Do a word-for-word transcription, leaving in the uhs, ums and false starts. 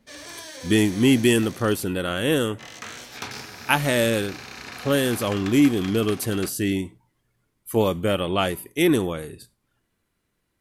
being me being the person that I am, I had plans on leaving Middle Tennessee for a better life anyways.